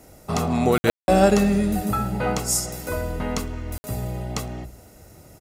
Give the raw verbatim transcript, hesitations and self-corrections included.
mulheres